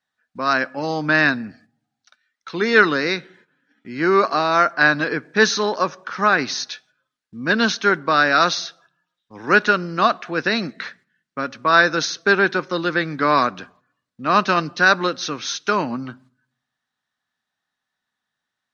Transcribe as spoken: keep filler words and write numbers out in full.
by all men. Clearly, you are an epistle of Christ, ministered by us, written not with ink, but by the Spirit of the living God, not on tablets of stone,